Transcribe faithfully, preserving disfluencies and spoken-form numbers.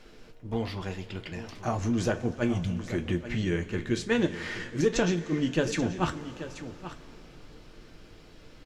Bonjour Éric Leclerc. Alors vous nous accompagnez donc depuis quelques semaines. Vous êtes chargé de communication par